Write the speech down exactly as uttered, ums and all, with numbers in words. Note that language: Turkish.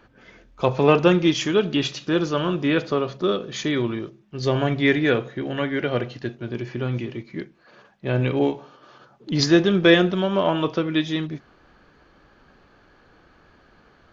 Kapılardan geçiyorlar. Geçtikleri zaman diğer tarafta şey oluyor. Zaman geriye akıyor. Ona göre hareket etmeleri falan gerekiyor. Yani o izledim beğendim ama anlatabileceğim bir